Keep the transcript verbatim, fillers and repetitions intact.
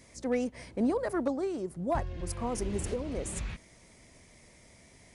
history, and you'll never believe what was causing his illness.